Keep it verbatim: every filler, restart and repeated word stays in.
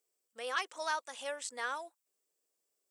May I pull out the hairs now?